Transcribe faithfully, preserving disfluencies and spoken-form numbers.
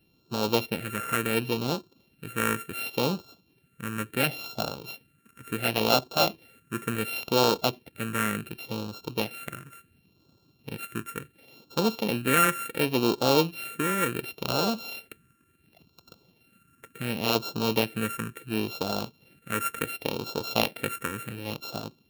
Now this one has a hard edge on it, as well as the stove, and the brush size. If you have a laptop, you can just scroll up and down to change the brush size. Nice feature. So I'm just going to brush over the edge here of this glass to kind of add some more definition to these uh, ice crystals or salt crystals on the outside.